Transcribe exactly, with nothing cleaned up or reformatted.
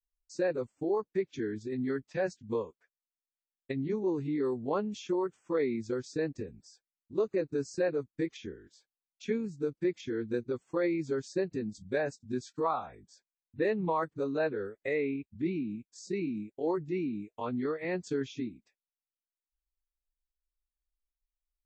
set of four pictures in your test book, and you will hear one short phrase or sentence. Look at the set of pictures. Choose the picture that the phrase or sentence best describes. Then mark the letter A, B, C, or D on your answer sheet.